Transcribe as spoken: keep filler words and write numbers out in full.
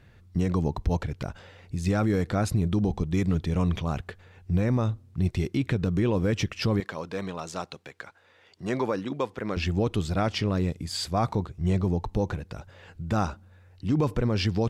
njegovog pokreta, izjavio je kasnije duboko dirnuti Ron Clark. Nema, niti je ikada bilo većeg čovjeka od Emila Zatopeka. Njegova ljubav prema životu zračila je iz svakog njegovog pokreta. Da, ljubav prema životu